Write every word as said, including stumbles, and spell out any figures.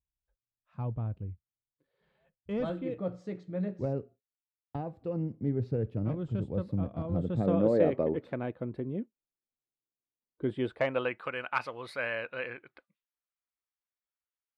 How badly? If well, you, you've got six minutes. Well, I've done my research on I it. Was just, it was I, I, I was just about to say, about. Can I continue? Because you was kind of like cutting as I was uh, uh,